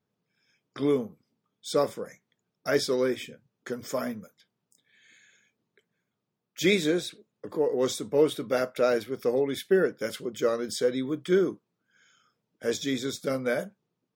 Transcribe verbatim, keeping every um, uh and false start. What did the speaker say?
gloom, suffering, isolation, confinement. Jesus was supposed to baptize with the Holy Spirit. That's what John had said he would do. Has Jesus done that?